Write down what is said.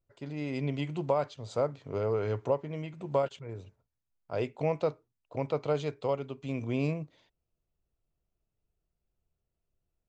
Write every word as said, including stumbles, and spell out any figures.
aquele inimigo do Batman, sabe? É, o é o próprio inimigo do Batman mesmo. Aí conta, conta a trajetória do Pinguim.